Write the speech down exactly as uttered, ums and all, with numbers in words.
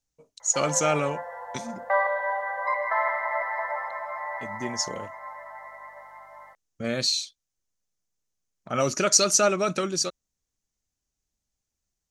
سؤال سهل اهو. اديني سؤال. ماشي. انا قلت لك سؤال سهل بقى، انت قول لي سؤال.